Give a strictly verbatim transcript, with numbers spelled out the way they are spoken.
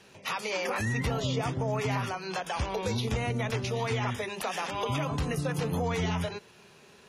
하면 클래식을 시합보야 난다다 오베지네 냐는 조야 벤타다 오점 내 쇠든 코야